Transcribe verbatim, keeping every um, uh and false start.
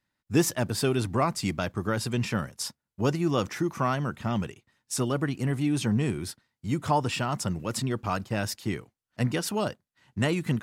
This episode is brought to you by Progressive Insurance. Whether you love true crime or comedy, celebrity interviews or news, you call the shots on what's in your podcast queue. And guess what? Now you can